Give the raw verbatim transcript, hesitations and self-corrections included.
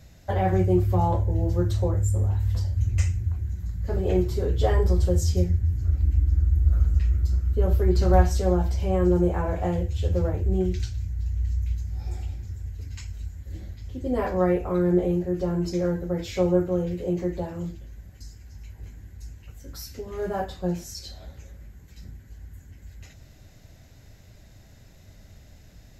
Let everything fall over towards the left. Coming into a gentle twist here. Feel free to rest your left hand on the outer edge of the right knee. Keeping that right arm anchored down to your, the right shoulder blade anchored down. Let's explore that twist.